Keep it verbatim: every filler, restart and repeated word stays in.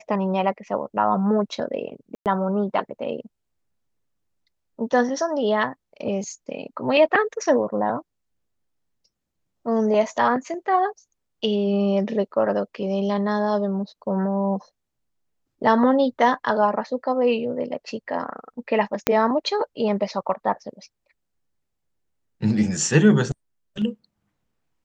esta niña la que se burlaba mucho de, de la monita que te digo. Entonces un día, este, como ella tanto se burlaba, un día estaban sentadas y recuerdo que de la nada vemos como la monita agarra su cabello de la chica que la fastidiaba mucho y empezó a cortárselo así. ¿En serio? ¿Ves?